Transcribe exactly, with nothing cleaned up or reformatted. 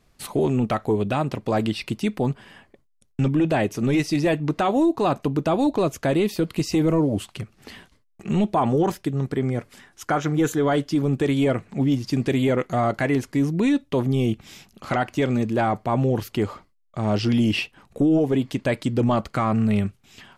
ну, такой вот, да, антропологический тип, он наблюдается. Но если взять бытовой уклад, то бытовой уклад скорее все-таки северорусский. Ну, поморский, например. Скажем, если войти в интерьер, увидеть интерьер а, карельской избы, то в ней характерные для поморских а, жилищ коврики такие домотканные,